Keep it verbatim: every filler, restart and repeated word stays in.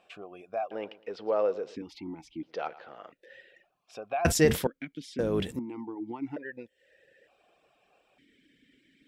truly. That link as well as at sales team rescue dot com. So that's it for episode number one hundred.